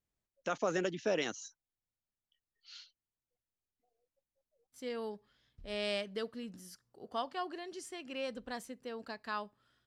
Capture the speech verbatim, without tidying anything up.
tá fazendo a diferença. Seu é, Deuclides, qual que é o grande segredo para se ter um cacau